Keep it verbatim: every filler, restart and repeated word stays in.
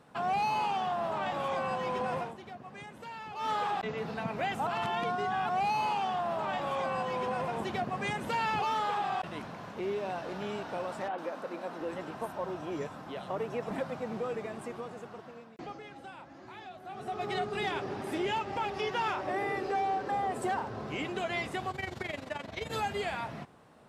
sekali kita saksikan pemirsa. Ini tendangan West Ham dinamis. sekali kita saksikan pemirsa. Iya, ini kalau saya agak teringat golnya di Kop Origi ya. ya. Origi pernah bikin gol dengan situasi seperti ini. Pemirsa, ayo sama-sama kita teriak. Siapa kita? Indonesia. Indonesia memimpin dan inilah dia.